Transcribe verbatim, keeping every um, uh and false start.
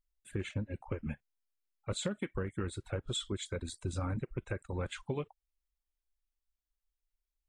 efficient equipment. A circuit breaker is a type of switch that is designed to protect electrical equipment